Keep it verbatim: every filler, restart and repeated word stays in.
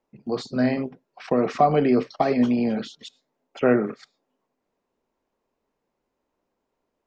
It was named for a family of pioneer settlers.